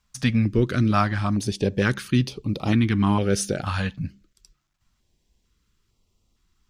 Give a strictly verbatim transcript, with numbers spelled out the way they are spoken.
Burganlage haben sich der Bergfried und einige Mauerreste erhalten.